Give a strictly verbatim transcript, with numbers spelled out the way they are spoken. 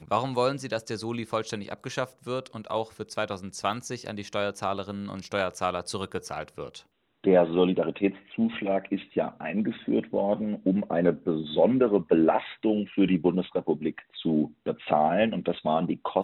Warum wollen Sie, dass der Soli vollständig abgeschafft wird und auch für zwanzig zwanzig an die Steuerzahlerinnen und Steuerzahler zurückgezahlt wird? Der Solidaritätszuschlag ist ja eingeführt worden, um eine besondere Belastung für die Bundesrepublik zu bezahlen. Und das waren die Kosten